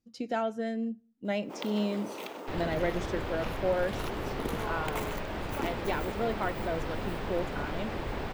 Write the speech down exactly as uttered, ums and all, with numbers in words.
two thousand nineteen, and then I registered for a course. Um, and yeah, it was really hard because I was working full time.